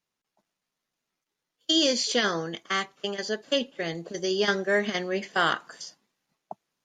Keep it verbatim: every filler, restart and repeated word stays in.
He is shown acting as a patron to the younger Henry Fox.